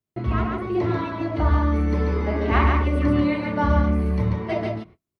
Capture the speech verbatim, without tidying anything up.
The cat is behind the box. The cat is near the box.